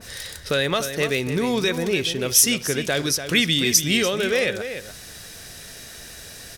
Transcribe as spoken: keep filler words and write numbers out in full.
So I must have a new definition of secret I was previously unaware.